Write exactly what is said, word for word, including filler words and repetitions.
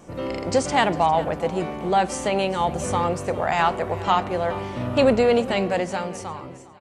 Just had a ball with it. He loved singing all the songs that were out, that were popular. He would do anything but his own songs.